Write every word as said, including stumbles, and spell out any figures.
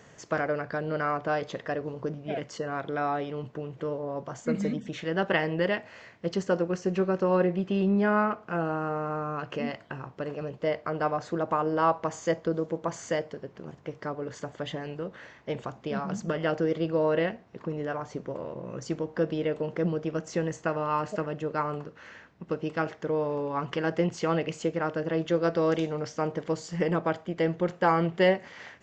sparare una cannonata e cercare comunque di direzionarla in un punto abbastanza Mhm. difficile da prendere. E c'è stato questo giocatore Vitigna eh, che eh, praticamente andava sulla palla passetto dopo passetto. Ho detto, ma che cavolo sta facendo? E infatti ha Mhm. sbagliato il rigore e quindi da là si può, si può capire con che motivazione stava, stava giocando. Ma poi più che altro anche la tensione che si è creata tra i giocatori, nonostante fosse una partita importante,